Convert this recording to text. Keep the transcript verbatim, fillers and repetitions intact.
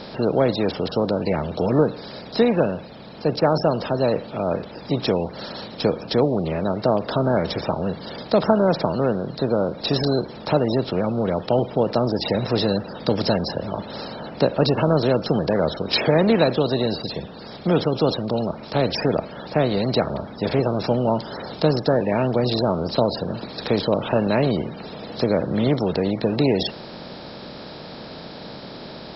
是外界所说的两国论。这个再加上他在呃一九九九五年呢到康奈尔去访问，到康奈尔访问这个其实他的一些主要幕僚，包括当时前副先生都不赞成啊。对，而且他那时候要驻美代表处，全力来做这件事情，没有说做成功了，他也去了，他也演讲了，也非常的风光，但是在两岸关系上呢，造成了可以说很难以这个弥补的一个劣势。